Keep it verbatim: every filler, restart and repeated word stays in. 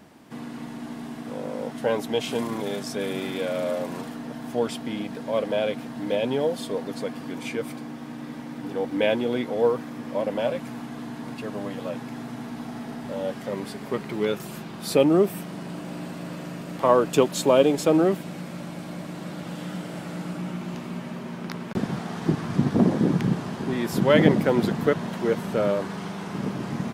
Uh, transmission is a um, four-speed automatic manual, so it looks like you can shift, you know, manually or automatic, whichever way you like. Uh, comes equipped with sunroof, power tilt sliding sunroof. This wagon comes equipped with uh,